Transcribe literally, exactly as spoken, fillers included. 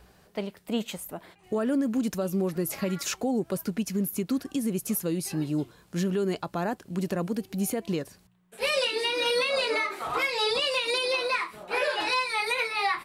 электричество. У Алены будет возможность ходить в школу, поступить в институт и завести свою семью. Вживленный аппарат будет работать пятьдесят лет.